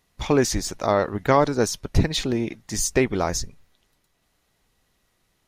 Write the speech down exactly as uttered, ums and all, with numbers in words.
policies that are regarded as potentially destabilizing.